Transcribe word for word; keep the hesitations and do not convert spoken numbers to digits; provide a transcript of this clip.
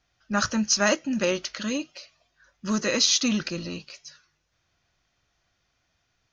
Nach dem Zweiten Weltkrieg wurde es stillgelegt.